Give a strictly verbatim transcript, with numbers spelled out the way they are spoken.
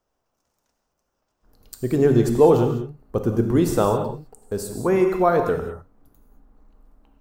You can hear the explosion, but the debris sound is way quieter.